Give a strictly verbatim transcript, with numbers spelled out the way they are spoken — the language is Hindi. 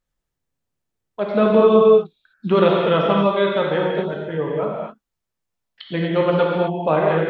मतलब जो रस, रसम वगैरह सब है वो तो घर पे ही होगा। लेकिन जो मतलब वो पार-